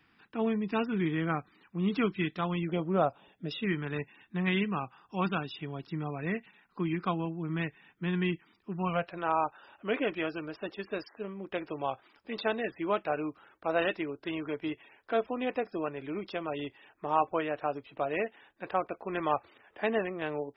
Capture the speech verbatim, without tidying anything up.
တော်ဝင်မိသားစုတွေကဝန်ကြီးချုပ်ဖြစ်တာဝန်ယူခဲ့ဘူးတာမရှိပေမဲ့လည်းနိုင်ငံရေးမှာဩဇာရှင်ဝါကြီးများပါတယ်အခုရွေးကောက်ပွဲဝင်မဲ့မင်းသမီးဥပဒေထနာအမေရိကန်ပြည်ထောင်စု Massachusetts မှုတက္ကသိုလ်မှာသင်္ချာနဲ့ဇီဝဓာတုဘာသာရပ်တွေကိုသင်ယူခဲ့ပြီးကယ်လီဖိုးနီးယားတက္ကသိုလ်ကနေလူလူချမ်းမာရေးမဟာဘွဲ့ရထားသူဖြစ်ပါတယ်၂၀၀၁ခုနှစ်မှာထိုင်းနိုင်ငံကို